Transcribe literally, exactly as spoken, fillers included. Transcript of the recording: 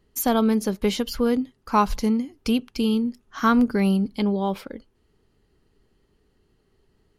settlements of Bishopswood, Crofton, Deep Dene, Ham Green and Walford.